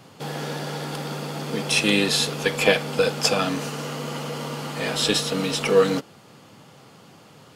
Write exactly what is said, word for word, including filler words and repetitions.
which is the cap that um, our system is drawing